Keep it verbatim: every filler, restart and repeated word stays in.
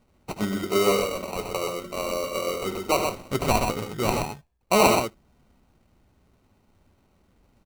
Uh, uh, uh, uh, uh, uh, uh, uh,